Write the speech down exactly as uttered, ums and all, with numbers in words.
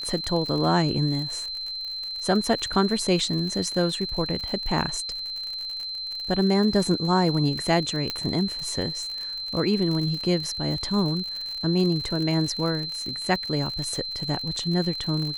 Fritz had told a lie in this. Some such conversations as those reported had passed. But a man doesn't lie when he exaggerates an emphasis, or even when he gives by a tone a meaning to a man's words exactly opposite to that which another tone would